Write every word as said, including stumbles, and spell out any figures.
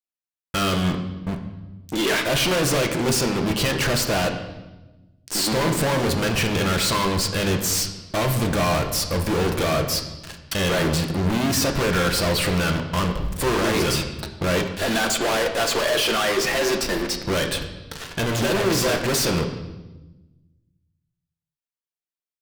Um, yeah, Eshna is like, listen, we can't trust that. Storm form was mentioned in our songs, and it's of the gods, of the old gods. And right. we separated ourselves from them on for a right. reason. Right? And that's why that's why Eshonai is hesitant. Right. And then it was like, listen,